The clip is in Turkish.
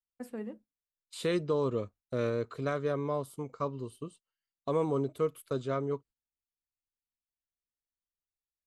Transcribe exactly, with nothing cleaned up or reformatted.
Söyle. Şey doğru. E, klavyem, mouse'um kablosuz ama monitör tutacağım yok.